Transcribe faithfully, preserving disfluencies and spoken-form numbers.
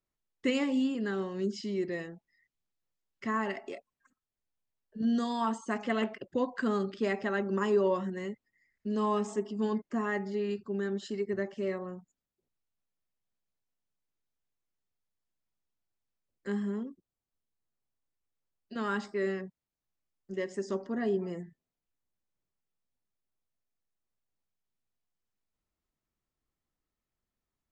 Tem aí, não, mentira. Cara, é- nossa, aquela pocã, que é aquela maior, né? Nossa, que vontade de comer a mexerica daquela. Aham. Não, acho que é- deve ser só por aí mesmo.